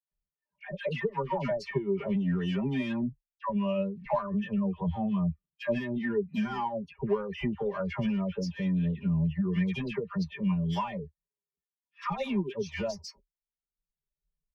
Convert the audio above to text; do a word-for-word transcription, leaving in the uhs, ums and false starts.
I, I get we're going back to, I mean, you're a young man from a farm in Oklahoma, and then you're now to where people are coming up and saying that, you know, you're making a difference to my life. How do you adjust